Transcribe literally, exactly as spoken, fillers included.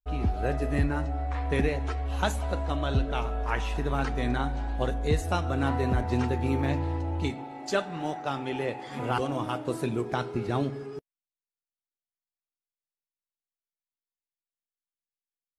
की रज देना, तेरे हस्त कमल का आशीर्वाद देना और ऐसा बना देना जिंदगी में कि जब मौका मिले दोनों हाथों से लुटाती जाऊं।